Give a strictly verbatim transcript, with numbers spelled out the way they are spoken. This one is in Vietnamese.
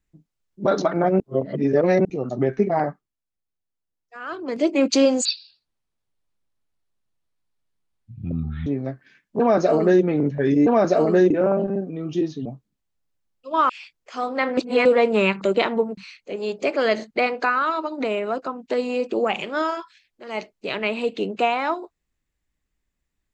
bạn bạn đang ở gì đấy em kiểu đặc biệt thích ai? Có, mình thích New Jeans. Gì này, nhưng mà dạo gần Ừ, đây mình thấy nhưng mà dạo gần đây uh, New Jeans gì đó. đúng rồi. Hơn năm nay tôi ra nhạc từ cái album, tại vì chắc là đang có vấn đề với công ty chủ quản á, nên là dạo này hay kiện cáo.